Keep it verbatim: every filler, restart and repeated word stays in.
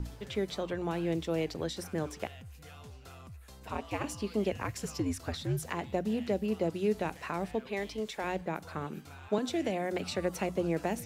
to your children while you enjoy a delicious meal together. Podcast, you can get access to these questions at w w w dot powerful parenting tribe dot com. Once you're there, make sure to type in your best